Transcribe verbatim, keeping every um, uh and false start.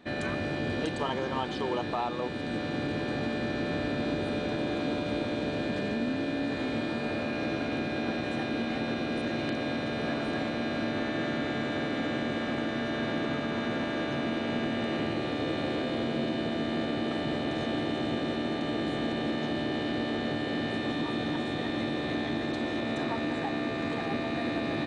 Itt vannak ezek a nagy sólepárlók.